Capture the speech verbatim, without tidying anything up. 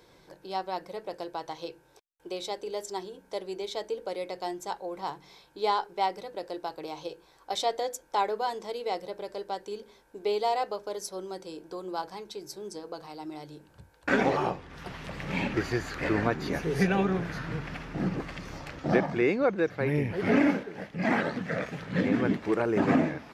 या व्याघ्र प्रकल्पात आहे। देशातीलच नाही तर विदेशातील पर्यटकांचा ओढा या व्याघ्र प्रकल्पाकडे आहे। अशातच ताडोबा अंधारी व्याघ्र प्रकल्पातील बेलारा बफर झोनमध्ये दोन वाघांची झुंज बघायला मिळाली। This is too much. They're playing or they're fighting? Game पूरा ले रहे हैं।